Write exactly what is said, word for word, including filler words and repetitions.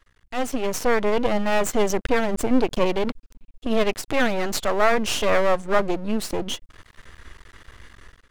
As he asserted, and as his appearance indicated, he had experienced a large share of rugged usage.